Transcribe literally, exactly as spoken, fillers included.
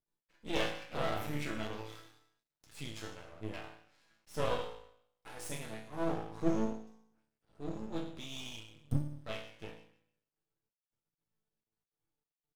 Yeah. Uh, future metal. Future metal, yeah. So I was thinking like, oh, who who would be like the